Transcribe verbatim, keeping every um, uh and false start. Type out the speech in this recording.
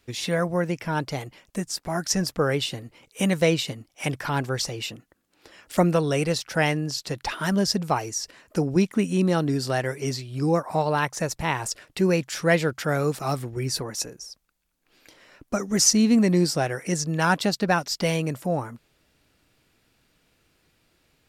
Share worthy content that sparks inspiration, innovation, and conversation. From the latest trends to timeless advice, the weekly email newsletter is your all-access pass to a treasure trove of resources. But receiving the newsletter is not just about staying informed.